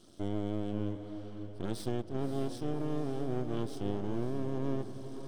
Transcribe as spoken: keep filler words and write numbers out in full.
فستبصر ويبصرون